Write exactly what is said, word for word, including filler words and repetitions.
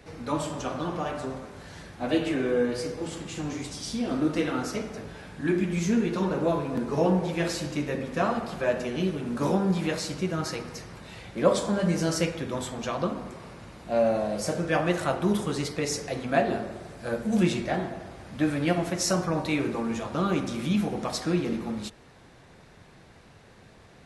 dans son jardin par exemple. Avec euh, cette construction juste ici, un hôtel à insectes, le but du jeu étant d'avoir une grande diversité d'habitats qui va atterrir une grande diversité d'insectes. Et lorsqu'on a des insectes dans son jardin, euh, ça peut permettre à d'autres espèces animales euh, ou végétales de venir en fait s'implanter dans le jardin et d'y vivre parce qu'il y a les conditions.